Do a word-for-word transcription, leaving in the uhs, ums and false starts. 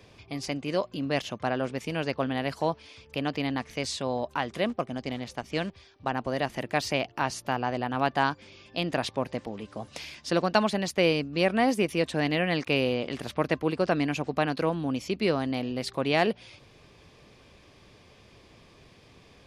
en sentido inverso. Para los vecinos de Colmenarejo que no tienen acceso al tren porque no tienen estación, van a poder acercarse hasta la de la Navata en transporte público. Se lo contamos en este viernes dieciocho de enero, en el que el transporte público también nos ocupa en otro municipio, en el Escorial.